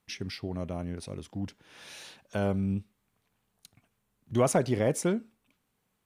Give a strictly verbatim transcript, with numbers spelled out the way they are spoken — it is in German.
Bildschirmschoner, Daniel, ist alles gut. Ähm, du hast halt die Rätsel